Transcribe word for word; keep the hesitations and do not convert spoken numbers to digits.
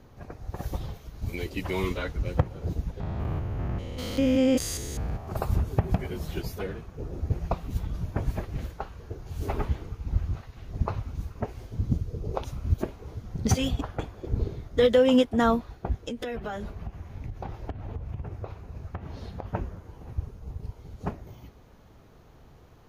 And they keep going back to back to back. Look at it's just thirty. You see? They're doing it now. Interval.